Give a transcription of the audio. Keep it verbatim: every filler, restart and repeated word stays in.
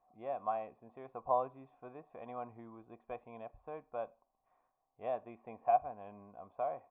yeah, my sincerest apologies for this, for anyone who was expecting an episode, but yeah, these things happen, and I'm sorry.